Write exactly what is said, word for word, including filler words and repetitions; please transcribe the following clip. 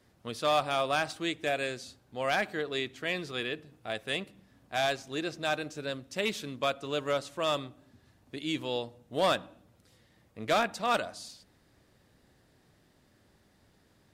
We saw how last week that is more accurately translated, I think, as lead us not into temptation, but deliver us from the evil one. And God taught us